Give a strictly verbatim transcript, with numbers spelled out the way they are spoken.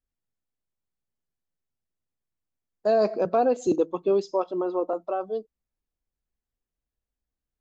É, é parecida, porque o esporte é mais voltado para